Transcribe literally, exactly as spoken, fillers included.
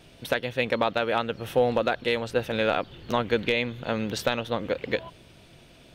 second think about that we underperformed, but that game was definitely like, not a good game. Um, the stand was not good. good.